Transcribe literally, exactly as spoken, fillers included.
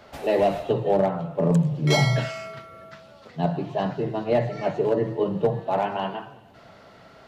lewat seorang perempuan. Nabi sampai mangya sing masih urip untung para anak